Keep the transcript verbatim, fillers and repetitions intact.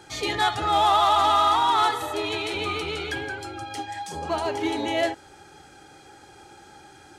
И напросим по билету.